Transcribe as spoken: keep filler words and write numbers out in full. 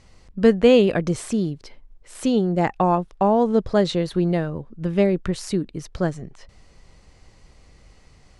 But they are deceived, seeing that of all the pleasures we know, the very pursuit is pleasant.